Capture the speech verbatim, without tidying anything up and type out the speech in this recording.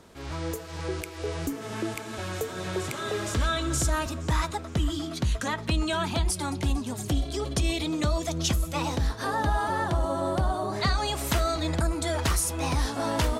Blindsided by the beat, clapping your hands, stomping your feet. You didn't know that you fell. Oh, now you're falling under our spell. Oh,